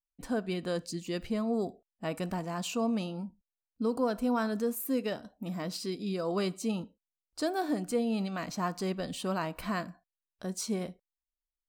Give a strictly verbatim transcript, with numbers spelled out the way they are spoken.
特别的直觉偏误来跟大家说明。如果听完了这四个你还是意犹未尽，真的很建议你买下这本书来看，而且